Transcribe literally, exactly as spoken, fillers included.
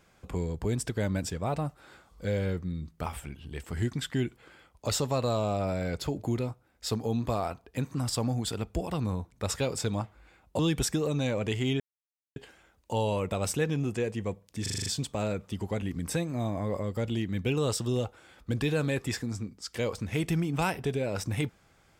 på, på Instagram, mens jeg var der. Øh, bare for, lidt for hyggens skyld. Og så var der to gutter, som åbenbart enten har sommerhus eller bor dernede, der skrev til mig. Og ude i beskederne og det hele. Og der var slet intet der, de, var, de synes bare, at de kunne godt lide mine ting, og, og, og godt lide mine billeder og så videre. Men det der med, at de sådan, skrev sådan, hey, det er min vej, det der, og sådan, hey,